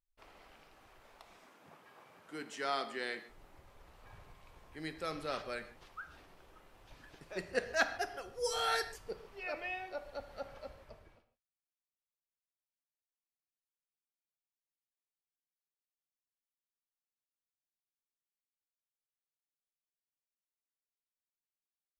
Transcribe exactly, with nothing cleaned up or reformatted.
Good job, Jay. Give me a thumbs up, buddy. What? Yeah, man.